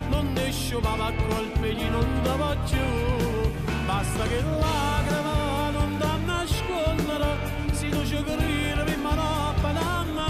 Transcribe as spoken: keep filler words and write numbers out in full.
non ne sciupava a colpigli, non da più, basta che lacrima non da nascondere, si tu ci crede prima no, panamma